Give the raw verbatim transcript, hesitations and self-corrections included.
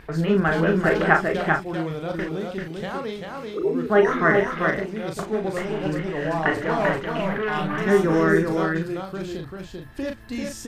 Name my website, website Cap. Like hard, hard. I know yours, yours. fifty-six